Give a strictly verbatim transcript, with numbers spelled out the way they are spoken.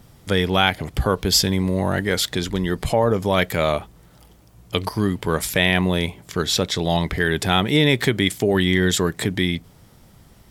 a lack of purpose anymore, I guess, because when you're part of like a a group or a family for such a long period of time, and it could be four years or it could be